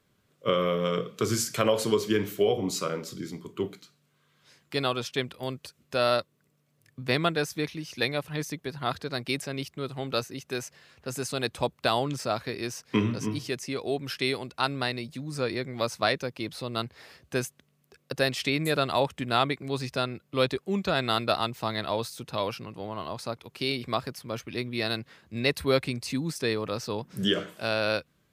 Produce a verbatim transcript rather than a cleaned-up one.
Äh, das ist, kann auch sowas wie ein Forum sein zu diesem Produkt. Genau, das stimmt. Und da, wenn man das wirklich längerfristig betrachtet, dann geht es ja nicht nur darum, dass ich das, dass es so eine Top-Down-Sache ist, mhm, dass ich jetzt hier oben stehe und an meine User irgendwas weitergebe, sondern das, da entstehen ja dann auch Dynamiken, wo sich dann Leute untereinander anfangen auszutauschen und wo man dann auch sagt, okay, ich mache jetzt zum Beispiel irgendwie einen Networking Tuesday oder so. Ja. Äh,